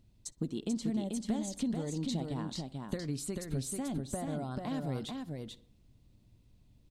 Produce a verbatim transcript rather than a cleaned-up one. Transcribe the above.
with the Internet's, with the Internet's best converting, best converting checkout. checkout. thirty-six percent better on average. average.